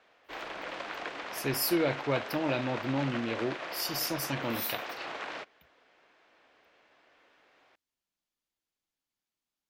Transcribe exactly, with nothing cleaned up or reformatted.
C'est ce à quoi tend l'amendement numéro six cent cinquante-quatre.